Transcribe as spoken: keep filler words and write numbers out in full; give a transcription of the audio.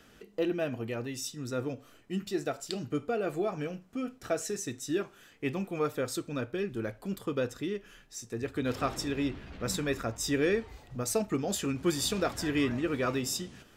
elle-même. Regardez ici, nous avons une pièce d'artillerie, on ne peut pas la voir, mais on peut tracer ses tirs, et donc on va faire ce qu'on appelle de la contre-batterie, c'est-à-dire que notre artillerie va se mettre à tirer bah, simplement sur une position d'artillerie ennemie. Regardez ici,